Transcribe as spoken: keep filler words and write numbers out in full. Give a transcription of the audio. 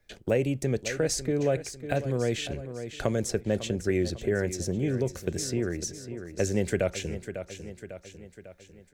Lady Dimitrescu likes admiration. Comments have mentioned Ryu's appearance as a new look for the series, as an introduction.